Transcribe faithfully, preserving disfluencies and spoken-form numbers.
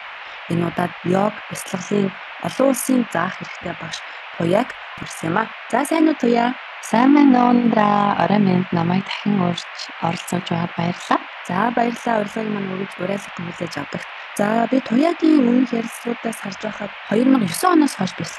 Энэ удаад йог, бяцлаглалын олон улсын заах хэрэгтэй багш Туяаг ирсэн юм а. За сайн уу Туяа? Сайн байна Ондра. Орой минь намайг дахин урьж оролцож байгаад баярлалаа. За баярлалаа урилгыг маань өгөж уриалга хүлээж авдаг. За би Туяагийн өмнөх ярилцлагуудаас харж байхад хоёр мың и девять оноос хойш